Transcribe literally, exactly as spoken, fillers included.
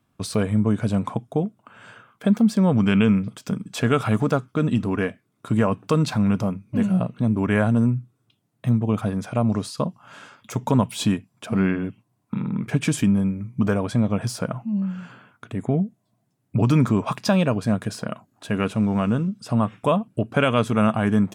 로서의 행복이 가장 컸고 팬텀 싱어 무대는 어쨌든 제가 갈고 닦은 이 노래 그게 어떤 장르든 음. 내가 그냥 노래하는 행복을 가진 사람으로서 조건 없이 저를 음, 펼칠 수 있는 무대라고 생각을 했어요. 음. 그리고 모든 그 확장이라고 생각했어요. 제가 전공하는 성악과 오페라 가수라는 아이덴티티